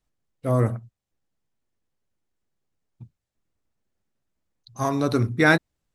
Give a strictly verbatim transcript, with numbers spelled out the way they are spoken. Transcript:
Doğru. Anladım. Yani